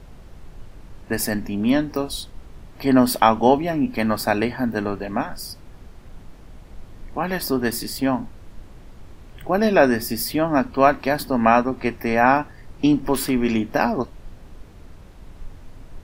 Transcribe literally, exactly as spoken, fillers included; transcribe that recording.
de sentimientos que nos agobian y que nos alejan de los demás. ¿Cuál es tu decisión? ¿Cuál es la decisión actual que has tomado que te ha imposibilitado